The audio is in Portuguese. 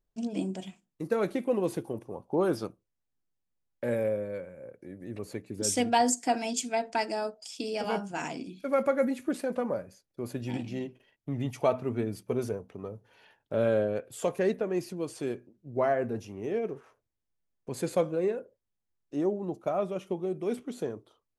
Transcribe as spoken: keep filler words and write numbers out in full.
Me lembra. Então, aqui, quando você compra uma coisa, é, e, e você quiser Você dividir, basicamente vai pagar o que você ela vai, você vale. vai pagar vinte por cento a mais, se você É. dividir em vinte e quatro vezes, por exemplo, né? É, só que aí também, se você guarda dinheiro, você só ganha, eu, no caso, acho que eu ganho dois por cento.